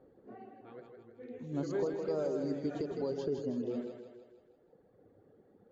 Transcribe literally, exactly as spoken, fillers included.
Насколько Юпитер больше Земли?